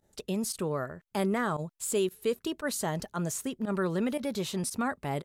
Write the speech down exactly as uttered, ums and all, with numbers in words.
in-store. And now, save fifty percent on the Sleep Number limited edition smart bed,